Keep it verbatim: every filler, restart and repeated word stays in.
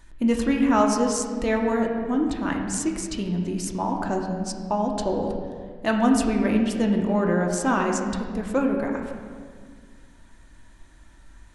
In the three houses, there were at one time sixteen of these small cousins, all told, and once we ranged them in order of size and took their photograph.